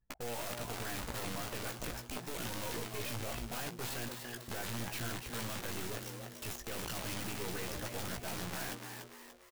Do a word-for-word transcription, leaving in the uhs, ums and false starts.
All other brands per month. They got six people in remote locations, about five percent revenue churn per month as you look to scale the company. Maybe go raise a couple hundred thousand grand.